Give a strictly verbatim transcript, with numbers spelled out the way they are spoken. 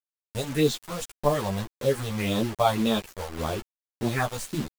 In this first parliament, every man by natural right will have a seat,